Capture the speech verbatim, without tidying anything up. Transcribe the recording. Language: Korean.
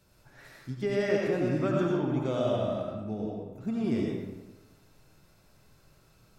이게 그냥 일반적으로 우리가 뭐 흔히